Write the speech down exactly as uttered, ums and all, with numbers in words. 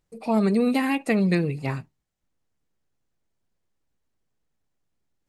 พอมันยุ่งยากจังเลยอะ